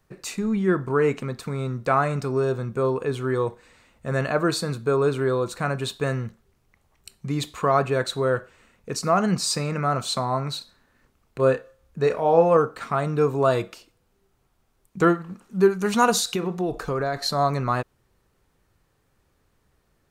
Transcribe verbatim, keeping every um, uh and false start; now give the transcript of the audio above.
A two-year break in between Dying to Live and Bill Israel, and then ever since Bill Israel, it's kind of just been these projects where it's not an insane amount of songs, but they all are kind of like, they're, they're, there's not a skippable Kodak song in my